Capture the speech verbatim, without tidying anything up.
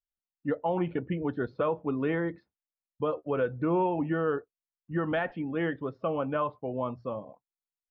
you're only competing with yourself with lyrics, but with a duel, you're you're matching lyrics with someone else for one song.